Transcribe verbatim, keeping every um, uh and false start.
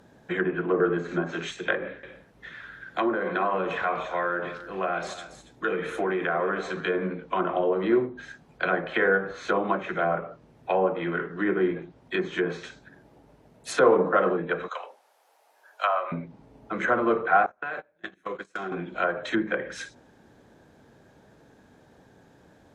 here to deliver this message today. I want to acknowledge how hard the last really forty-eight hours have been on all of you, and I care so much about all of you. It really is just so incredibly difficult. Um, I'm trying to look past that and focus on uh, two things.